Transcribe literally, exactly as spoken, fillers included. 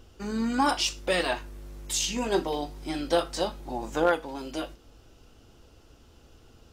much better tunable inductor or variable inductor